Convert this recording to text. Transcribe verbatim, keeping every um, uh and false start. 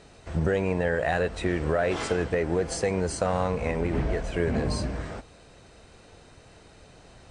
bringing their attitude right so that they would sing the song and we would get through this.